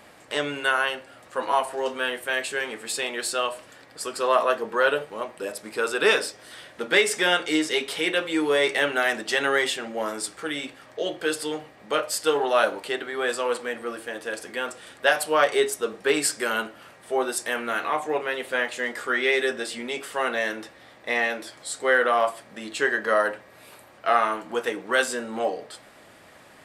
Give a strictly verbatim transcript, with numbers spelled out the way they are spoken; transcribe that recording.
M nine from Off-World Manufacturing. If you're saying to yourself, this looks a lot like a Beretta, well, that's because it is. The base gun is a K W A M nine, the Generation one. It's a pretty old pistol, but still reliable. K W A has always made really fantastic guns. That's why it's the base gun for this M nine. Off-World Manufacturing created this unique front end and squared off the trigger guard um, with a resin mold.